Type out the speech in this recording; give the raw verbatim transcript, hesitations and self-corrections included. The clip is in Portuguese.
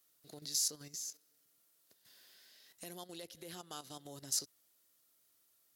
condições. Era uma mulher que derramava amor na sociedade.